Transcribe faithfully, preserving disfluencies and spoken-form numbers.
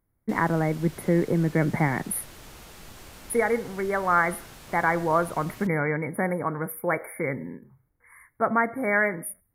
in Adelaide with two immigrant parents. See, I didn't realise that I was entrepreneurial, and it's only on reflection. But my parents